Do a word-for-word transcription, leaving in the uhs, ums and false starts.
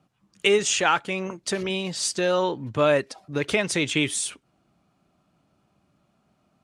is shocking to me still, but the Kansas City Chiefs